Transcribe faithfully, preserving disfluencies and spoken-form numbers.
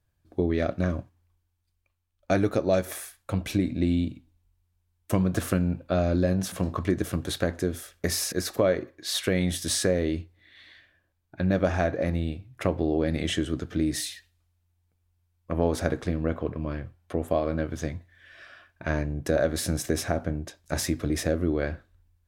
where we're at now. I look at life completely from a different uh, lens, from a completely different perspective. It's it's quite strange to say I never had any trouble or any issues with the police. I've always had a clean record on my profile and everything. And uh, ever since this happened, I see police everywhere.